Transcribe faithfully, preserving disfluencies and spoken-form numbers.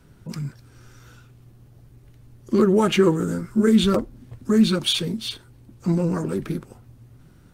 Lord, watch over them. Raise up, raise up saints among our lay people.